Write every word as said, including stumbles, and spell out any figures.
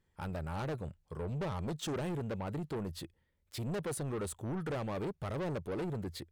அந்த நாடகம் ரொம்ப அமெச்சூரா இருந்த மாதிரி தோணுச்சு. சின்ன பசங்களோட ஸ்கூல் டிராமாவே பரவால்ல போல இருந்துச்சு.